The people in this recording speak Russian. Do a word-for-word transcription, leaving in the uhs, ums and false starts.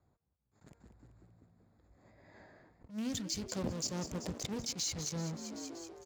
мир дикого запада третий сезон